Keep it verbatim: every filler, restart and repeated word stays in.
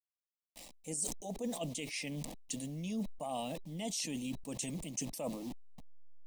His open objection to the new power naturally put him into trouble.